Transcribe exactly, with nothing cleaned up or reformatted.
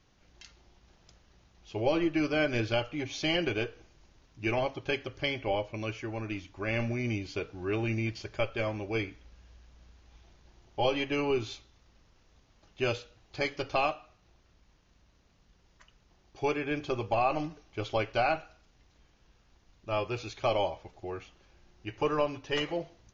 So all you do then is, after you've sanded it, you don't have to take the paint off unless you're one of these gram weenies that really needs to cut down the weight. All you do is just take the top, put it into the bottom, just like that. Now this is cut off, of course. You put it on the table,